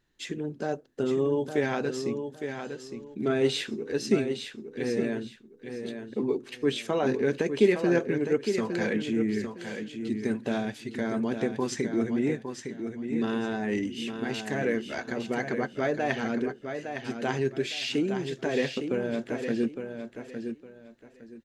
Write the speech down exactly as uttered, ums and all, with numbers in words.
gente não tá tão ferrado assim, ferrado assim. Mas, assim, mas, é, é, eu vou tipo, te falar, eu até queria fazer a primeira opção, cara, de, de tentar ficar mó tempão sem dormir, mas, mas, cara, vai acabar que vai dar errado. De tarde eu tô cheio de tarefa pra, pra fazer, pra, pra fazer, pra fazer.